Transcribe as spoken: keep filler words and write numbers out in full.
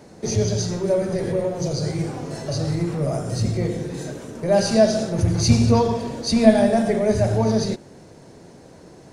Seguramente después vamos a seguir, a seguir probando. Así que gracias, los felicito, sigan adelante con estas cosas. Y